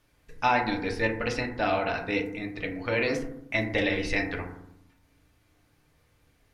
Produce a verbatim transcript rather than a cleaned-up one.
Años de ser presentadora de Entre Mujeres en Televicentro.